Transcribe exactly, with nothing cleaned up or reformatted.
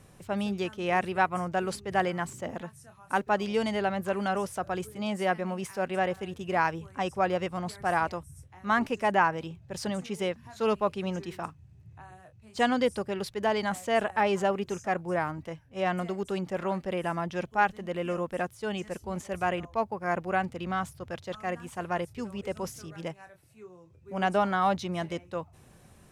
famiglie che arrivavano dall'ospedale Nasser. Al padiglione della Mezzaluna Rossa palestinese abbiamo visto arrivare feriti gravi, ai quali avevano sparato, ma anche cadaveri, persone uccise solo pochi minuti fa. Ci hanno detto che l'ospedale Nasser ha esaurito il carburante e hanno dovuto interrompere la maggior parte delle loro operazioni per conservare il poco carburante rimasto per cercare di salvare più vite possibile. Una donna oggi mi ha detto: